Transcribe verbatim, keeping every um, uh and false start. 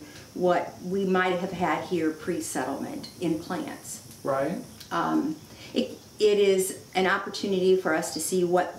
what we might have had here pre-settlement in plants. Right. Um, it, it is an opportunity for us to see what